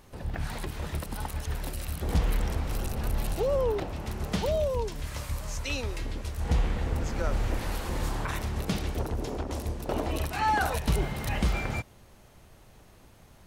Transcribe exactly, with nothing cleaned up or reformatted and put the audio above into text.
Woo! Woo! Steamy. Let's go.